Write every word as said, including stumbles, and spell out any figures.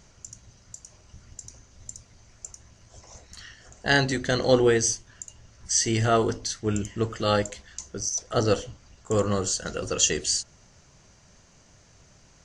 and you can always see how it will look like with other corners and other shapes.